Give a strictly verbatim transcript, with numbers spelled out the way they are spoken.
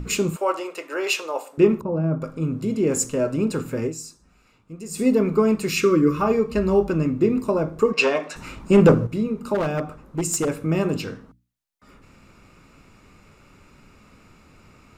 For the integration of BIMCollab in D D S C A D interface. In this video I'm going to show you how you can open a BIMCollab project in the BIMCollab B C F Manager.